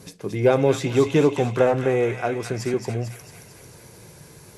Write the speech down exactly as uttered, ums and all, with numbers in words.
Esto, digamos, si yo quiero comprarme algo sencillo como un